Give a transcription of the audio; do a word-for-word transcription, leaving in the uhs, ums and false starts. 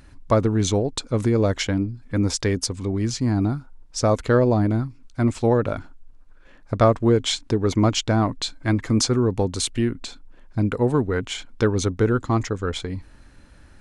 by the result of the election in the states of Louisiana, South Carolina, and Florida, about which there was much doubt and considerable dispute, and over which there was a bitter controversy.